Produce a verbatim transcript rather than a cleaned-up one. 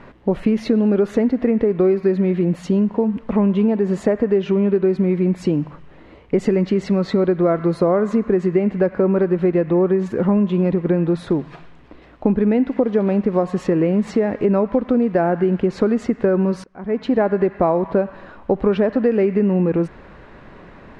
Ofício número cento e trinta e dois, dois mil e vinte e cinco, Rondinha, dezessete de junho de dois mil e vinte e cinco. Excelentíssimo senhor Eduardo Zorzi, presidente da Câmara de Vereadores, Rondinha, Rio Grande do Sul. Cumprimento cordialmente Vossa Excelência e na oportunidade em que solicitamos a retirada de pauta o projeto de lei de números